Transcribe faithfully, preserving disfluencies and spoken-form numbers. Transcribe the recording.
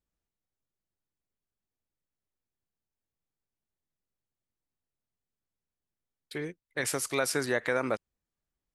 Sí, esas clases ya quedan bastante.